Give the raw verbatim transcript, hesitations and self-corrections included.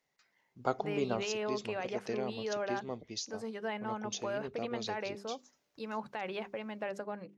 Va del combinar el video, ciclismo que en vaya carretera más fluido, ¿verdad? ciclismo en pista Entonces yo todavía para no, no puedo conseguir etapas de experimentar eso, tips. y me gustaría experimentar eso con,